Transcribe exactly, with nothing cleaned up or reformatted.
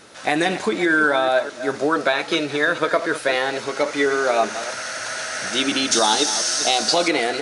And then put your uh, your board back in here, hook up your fan, hook up your um, D V D drive, and plug it in.